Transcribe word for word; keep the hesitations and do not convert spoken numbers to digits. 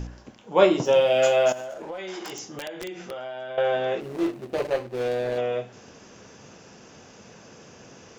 Why is uh why is Maldives uh is it because of the